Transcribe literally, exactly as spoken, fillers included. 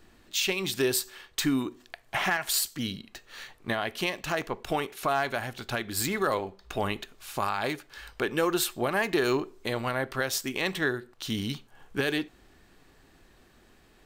change this to half speed. Now I can't type a zero point five, I have to type zero point five, but notice when I do and when I press the enter key that it